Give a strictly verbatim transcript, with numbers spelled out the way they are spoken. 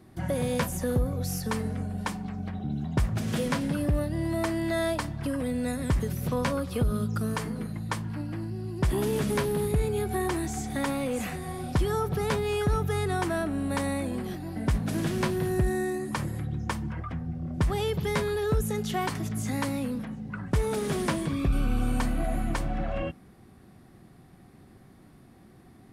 Bed so soon. Give me one more night, you and I, before you're gone. Even when you're by my side, you've been, you've been on my mind. mm. We've been losing track of time.